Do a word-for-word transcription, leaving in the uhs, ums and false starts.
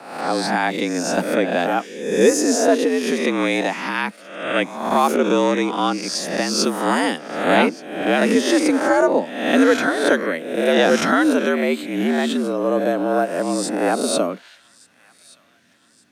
I was hacking and stuff like that. This is such an interesting way to hack like profitability on expensive land, right? Like it's just incredible, and the returns are great. The yeah. returns that they're making. He mentions it a little bit. We'll let everyone listen to the episode.